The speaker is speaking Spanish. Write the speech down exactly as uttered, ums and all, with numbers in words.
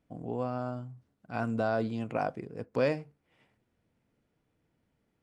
Pongo a, a andar bien rápido. Después